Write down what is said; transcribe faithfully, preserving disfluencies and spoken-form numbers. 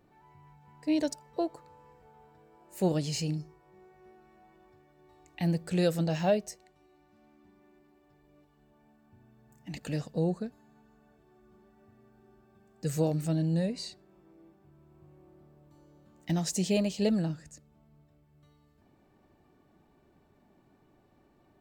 kun je dat ook voor je zien. En de kleur van de huid. En de kleur ogen. De vorm van een neus. En als diegene glimlacht.